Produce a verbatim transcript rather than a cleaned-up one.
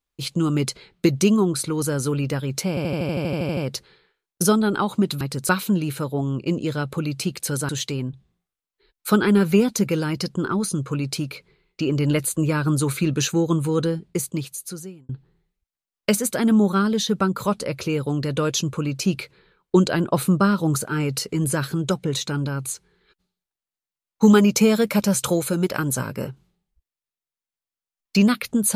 Nicht nur mit bedingungsloser Solidarität, sondern auch mit weiten Waffenlieferungen in ihrer Politik zur Seite zu stehen. Von einer wertegeleiteten Außenpolitik, die in den letzten Jahren so viel beschworen wurde, ist nichts zu sehen. Es ist eine moralische Bankrotterklärung der deutschen Politik und ein Offenbarungseid in Sachen Doppelstandards. Humanitäre Katastrophe mit Ansage. Die nackten